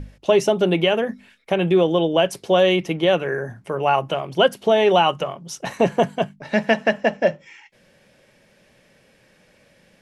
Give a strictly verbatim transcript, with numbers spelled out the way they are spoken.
play something together, kind of do a little let's play together for Loud Thumbs. Let's play Loud Thumbs.